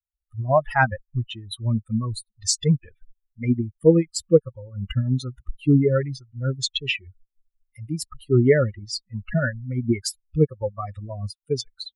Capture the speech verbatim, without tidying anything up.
The law of habit, which is one of the most distinctive, may be fully explicable in terms of the peculiarities of nervous tissue, and these peculiarities, in turn, may be explicable by the laws of physics.